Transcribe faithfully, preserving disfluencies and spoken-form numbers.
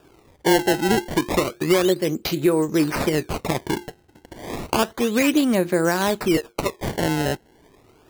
or the literature relevant to your research topic. After reading a variety of books on the